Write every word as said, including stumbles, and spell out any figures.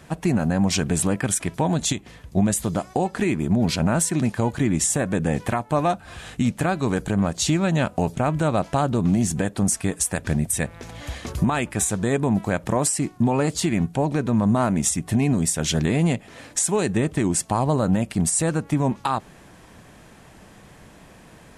batina ne može bez lekarske pomoći, umjesto da okrivi muža nasilnika, okrivi sebe da je trapava i tragove premlaćivanja opravdava padom niz betonske stepenice. Majka sa bebom koja prosi molećivim pogledom mami sitninu i sažaljenje, svoje dete je uspavala nekim sedativom, a